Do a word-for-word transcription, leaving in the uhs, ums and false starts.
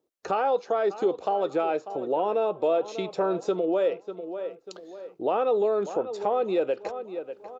Kyle tries to apologize to Lana, but she turns him away. Lana learns from Tanya that